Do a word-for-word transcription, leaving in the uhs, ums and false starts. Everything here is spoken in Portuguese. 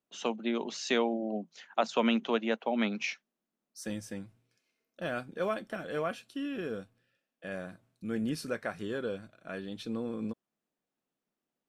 sobre o seu, a sua mentoria atualmente. Sim, sim. É, eu, cara, eu acho que é, no início da carreira a gente não, não